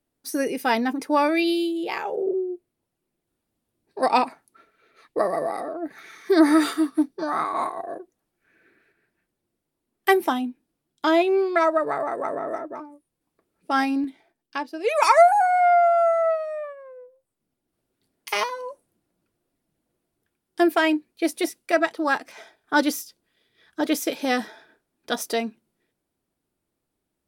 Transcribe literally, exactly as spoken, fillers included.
Absolutely fine, nothing to worry. Ow. Rawr. Rawr, rawr, rawr. I'm fine. I'm rawr, rawr, rawr, rawr, rawr, rawr. Fine. Absolutely. Rawr. Ow. I'm fine. Just just go back to work. I'll just I'll just sit here dusting.